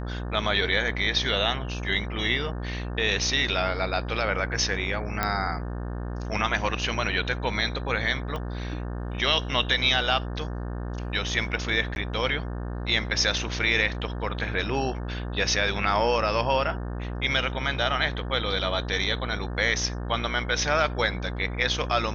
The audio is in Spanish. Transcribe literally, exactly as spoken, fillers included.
la mayoría de aquí de ciudadanos, yo incluido, eh, sí, la, la laptop la verdad que sería una, una mejor opción. Bueno, yo te comento, por ejemplo, yo no tenía laptop, yo siempre fui de escritorio y empecé a sufrir estos cortes de luz, ya sea de una hora, dos horas, y me recomendaron esto, pues lo de la batería con el U P S. Cuando me empecé a dar cuenta que eso a lo